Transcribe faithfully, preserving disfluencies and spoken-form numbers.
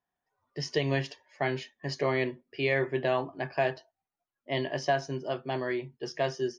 Distinguished French historian Pierre Vidal-Naquet, in "Assassins of Memory", discusses